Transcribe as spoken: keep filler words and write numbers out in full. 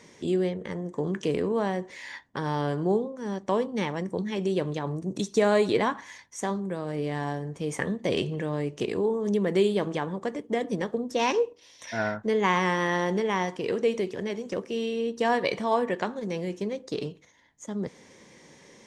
Yêu em, anh cũng kiểu ờ, ờ, muốn ờ, tối nào anh cũng hay đi vòng vòng đi chơi vậy đó. Xong rồi ờ, thì sẵn tiện rồi kiểu, nhưng mà đi vòng vòng không có đích đến thì nó cũng chán. À, Nên là nên là kiểu đi từ chỗ này đến chỗ kia chơi vậy thôi, rồi có người này người kia nói chuyện. Xong